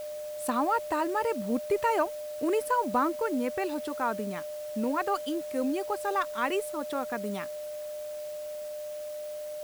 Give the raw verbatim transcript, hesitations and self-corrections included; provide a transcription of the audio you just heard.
ᱥᱟᱶᱟᱨ ᱛᱟᱞᱢᱟ ᱨᱮ ᱵᱷᱩᱨᱛᱤ ᱛᱟᱭᱚᱢ ᱩᱱᱤ ᱥᱟᱶ ᱵᱟᱝᱠᱚ ᱧᱮᱯᱮᱞ ᱦᱚᱪᱚ ᱠᱟᱣᱫᱤᱧᱟ ᱾ ᱱᱚᱶᱟ ᱫᱚ ᱤᱧ ᱠᱟᱹᱢᱤᱭᱟᱹ ᱠᱚ ᱥᱟᱞᱟᱜ ᱟᱹᱲᱤᱥ ᱦᱚᱪᱚ ᱟᱠᱟᱫᱤᱧᱟ ᱾